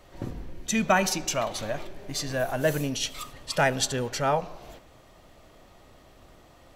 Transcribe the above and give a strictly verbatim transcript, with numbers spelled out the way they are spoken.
Two basic trowels here. This is a eleven inch stainless steel trowel.